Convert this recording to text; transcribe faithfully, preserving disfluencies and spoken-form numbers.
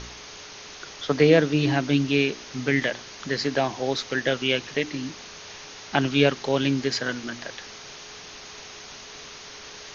So there we having a builder. This is the host builder we are creating, and we are calling this run method.